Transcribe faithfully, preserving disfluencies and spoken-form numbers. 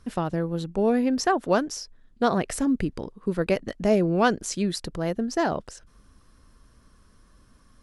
My father was a boy himself once, not like some people who forget that they once used to play themselves.